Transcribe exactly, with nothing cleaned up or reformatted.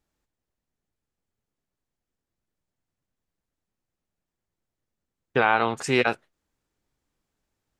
Claro, sí, a-